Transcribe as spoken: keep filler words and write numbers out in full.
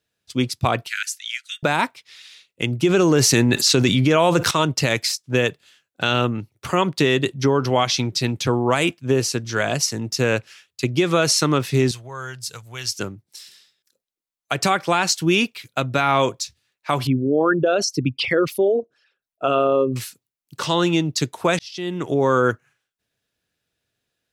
this week's podcast, that you go back and give it a listen so that you get all the context that um, prompted George Washington to write this address and to, to give us some of his words of wisdom. I talked last week about how he warned us to be careful of calling into question or